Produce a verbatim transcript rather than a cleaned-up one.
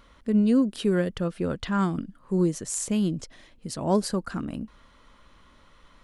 The new curate of your town, who is a saint, is also coming.